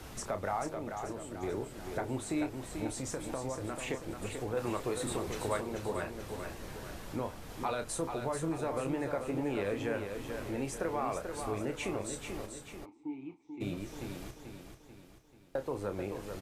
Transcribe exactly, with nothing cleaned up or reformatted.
Dneska brání přenosu viru, tak musí, musí se vztahovat na všechny, bez pohledu na to, jestli jsou očkovaní nebo ne. No, ale co považuji za velmi negativní je, že ministr Válek svoji nečinnost v této zemi